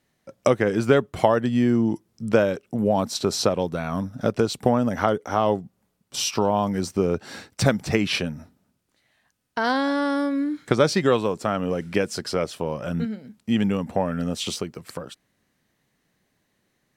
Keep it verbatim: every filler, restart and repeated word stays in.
Okay, is there part of you that wants to settle down at this point? Like, how how strong is the temptation? Um, because I see girls all the time who like get successful and mm-hmm. even doing porn, and that's just like the first.